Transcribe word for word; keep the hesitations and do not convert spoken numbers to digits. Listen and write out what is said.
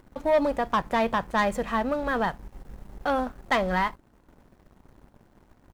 พวกมึงจะตัดใจตัดใจสุดท้ายมึงมาแบบเออแต่งแล้ว